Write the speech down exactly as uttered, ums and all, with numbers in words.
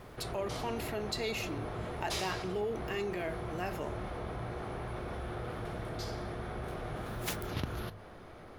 or confrontation at that low anger level.